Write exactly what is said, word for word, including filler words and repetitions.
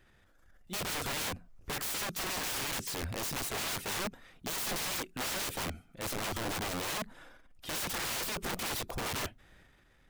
이 방송은 백스 에스비에스 에프엠, 이스비 라이브 에프엠에서 방송되고 있는 기술적인 팟캐스트 코너를